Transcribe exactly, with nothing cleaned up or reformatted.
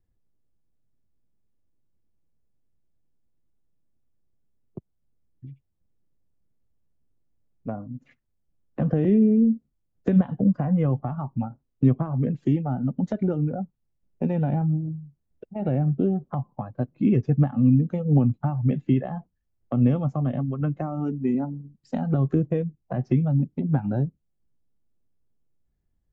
Vâng. Em thấy trên mạng cũng khá nhiều khóa học mà, nhiều khóa học miễn phí mà nó cũng chất lượng nữa. Thế nên là em thế là em cứ học hỏi thật kỹ ở trên mạng những cái nguồn khóa học miễn phí đã. Còn nếu mà sau này em muốn nâng cao hơn thì em sẽ đầu tư thêm tài chính vào những cái bảng đấy.